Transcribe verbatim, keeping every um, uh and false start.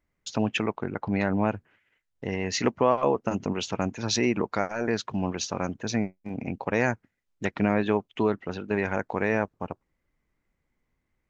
gusta mucho lo que es la comida del mar. Eh, sí lo he probado tanto en restaurantes así locales como en restaurantes en, en en Corea, ya que una vez yo tuve el placer de viajar a Corea para